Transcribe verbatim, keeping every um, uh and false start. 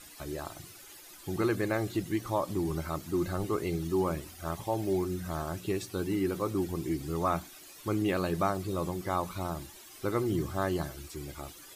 พยานผมก็เลยไปนั่งคิดวิเคราะห์ดูนะครับดูทั้งตัวเองด้วยหาข้อมูลหา case study แล้วก็ดูคนอื่นด้วยว่ามันมีอะไรบ้างที่เราต้องก้าวข้ามแล้วก็มีอยู่ห้าอย่างจริงๆนะครับ